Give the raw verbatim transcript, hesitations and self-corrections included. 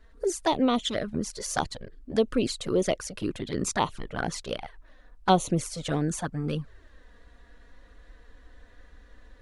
"Was that matter of Mister Sutton, the priest who was executed in Stafford last year?" asked Mister John suddenly.